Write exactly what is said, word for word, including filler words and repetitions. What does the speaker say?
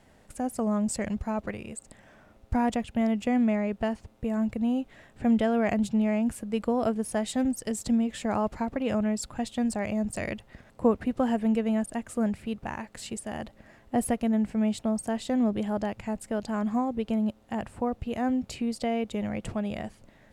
access along certain properties. Project manager Mary Beth Bianconi from Delaware Engineering said the goal of the sessions is to make sure all property owners' questions are answered. Quote, people have been giving us excellent feedback, she said. A second informational session will be held at Catskill Town Hall beginning at four p.m. Tuesday, January twentieth.